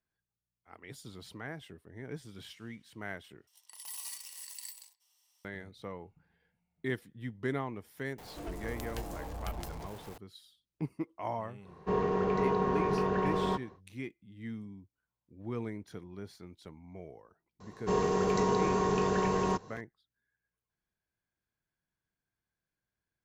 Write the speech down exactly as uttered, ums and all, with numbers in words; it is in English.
I mean, this is a smasher for him. This is a street smasher. Man, so if you've been on the fence for Yayo, like probably the most of us are, at least this should get you willing to listen to more. Because Banks,